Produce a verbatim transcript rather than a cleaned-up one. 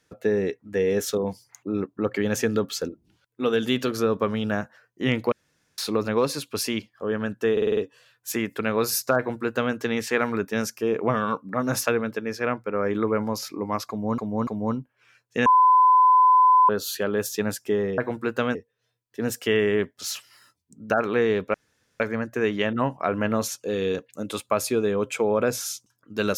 De, de eso, lo, lo que viene siendo pues, el, lo del detox de dopamina. Y en cuanto a los negocios, pues sí, obviamente, si tu negocio está completamente en Instagram, le tienes que, bueno, no, no necesariamente en Instagram, pero ahí lo vemos lo más común, común, común. Tienes redes sociales, tienes que completamente, tienes que pues, darle prácticamente de lleno, al menos eh, en tu espacio de ocho horas de las